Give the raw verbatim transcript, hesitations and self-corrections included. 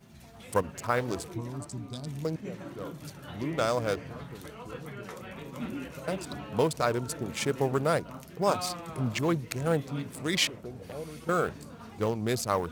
From timeless tunes to dazzling anecdotes, Blue Nile has most items can ship overnight. Plus, enjoy guaranteed free shipping and returns. Don't miss our